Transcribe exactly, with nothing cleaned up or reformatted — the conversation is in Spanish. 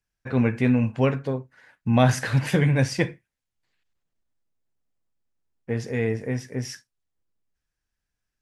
convertir en un puerto, más contaminación. Es, es, es, es